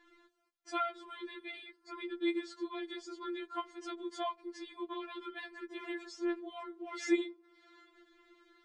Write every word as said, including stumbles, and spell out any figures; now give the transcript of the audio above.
Times when they be becoming the biggest clue, I guess, is when they're comfortable talking to you about other men that they're in a war, war scene.